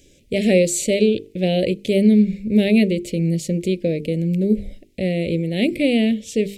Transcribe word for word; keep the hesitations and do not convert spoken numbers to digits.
jeg har jo selv været igennem mange af de tingene, som de går igennem nu øh, i min egen karriere. Så